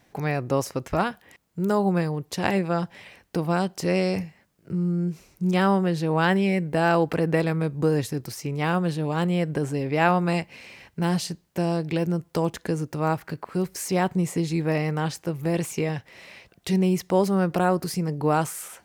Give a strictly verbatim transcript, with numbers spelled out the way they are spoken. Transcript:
Ако ме ядосва това, много ме отчаива това, че м- нямаме желание да определяме бъдещето си. Нямаме желание да заявяваме нашата гледна точка за това в какъв свят ни се живее, нашата версия, че не използваме правото си на глас,